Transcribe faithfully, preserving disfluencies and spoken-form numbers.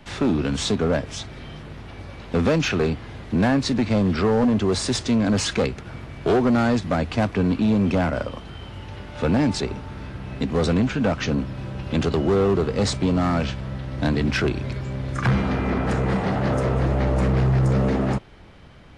food and cigarettes. Eventually, Nancy became drawn into assisting an escape organized by Captain Ian Garrow. For Nancy, it was an introduction into the world of espionage and intrigue.